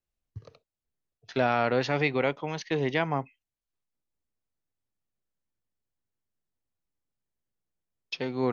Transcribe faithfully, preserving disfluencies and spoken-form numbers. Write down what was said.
Claro, esa figura, ¿cómo es que se llama? Seguro.